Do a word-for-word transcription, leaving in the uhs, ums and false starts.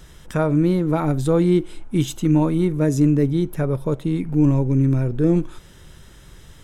قومی و افزای اجتماعی و زندگی طبقات گوناگون مردم